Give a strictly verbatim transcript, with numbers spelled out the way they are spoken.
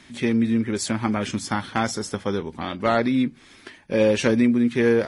که میدونیم که بسیار هم براشون سخت هست استفاده بکنن. ولی شاید این بودیم که